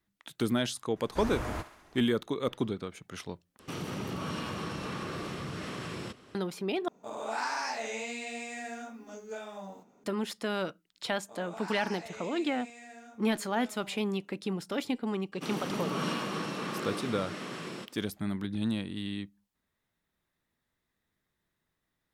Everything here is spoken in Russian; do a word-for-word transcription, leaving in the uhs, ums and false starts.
Ты знаешь, с какого подхода это? Или отку- откуда это вообще пришло? Новосемейного. Потому что часто популярная психология не отсылается вообще ни к каким источникам и ни к каким подходам. Кстати, да. Интересное наблюдение. И